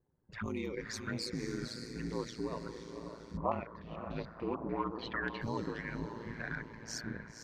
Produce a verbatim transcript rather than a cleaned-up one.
Antonio Express News endorsed Welch, but the Fort Worth Star Telegram backed Smith.